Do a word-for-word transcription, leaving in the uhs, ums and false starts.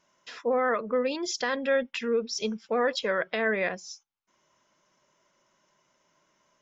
for Green Standard troops in frontier areas.